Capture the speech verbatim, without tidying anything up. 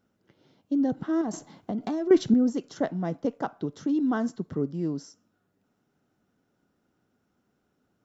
In the past, an average music track might take up to three months to produce.